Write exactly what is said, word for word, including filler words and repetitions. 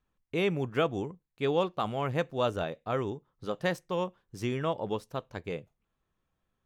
এই মুদ্ৰাবোৰ কেৱল তামৰহে পোৱা যায় আৰু যথেষ্ট জীৰ্ণ অৱস্থাত থাকে।